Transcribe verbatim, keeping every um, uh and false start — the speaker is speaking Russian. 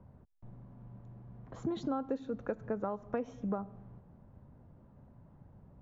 смешно ты шутка сказал спасибо